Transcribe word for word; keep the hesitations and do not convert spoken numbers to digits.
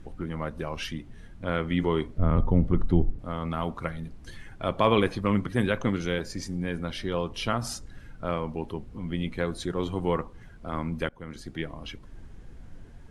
ovplyvňovať ďalší vývoj konfliktu na Ukrajine. Pavel, ja ti veľmi pekne ďakujem, že si si dnes našiel čas. Bol to vynikajúci rozhovor. Ďakujem, že si prijal naše